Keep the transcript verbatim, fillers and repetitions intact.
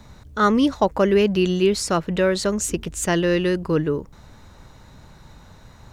আমি সকলোৱে দিল্লীৰ ছফদৰজং চিকিৎসালয়লৈ গ'লো।